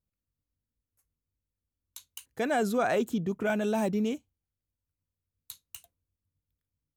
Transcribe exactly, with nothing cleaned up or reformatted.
Kana zuwa aiki duk ranar Lahadi ne?